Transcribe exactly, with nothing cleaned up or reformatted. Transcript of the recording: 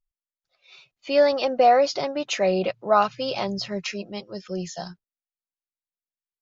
Feeling embarrassed and betrayed, Rafi ends her treatment with Lisa.